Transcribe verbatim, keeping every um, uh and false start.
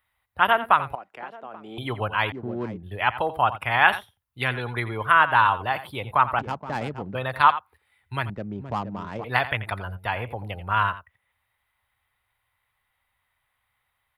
ถ้าท่านฟังพอดแคสต์ตอนนี้อยู่บน iTunes หรือ Apple Podcast อย่าลืมรีวิวห้าดาวและเขียนความประทับใจให้ผมด้วยนะครับมันจะมีความหมายและเป็นกำลังใจให้ผมอย่างมาก